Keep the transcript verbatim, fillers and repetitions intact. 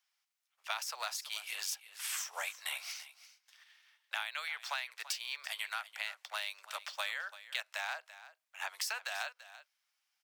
Vasilevsky is frightening. Now, I know you're playing the team and you're not playing the player. Get that. But having said that,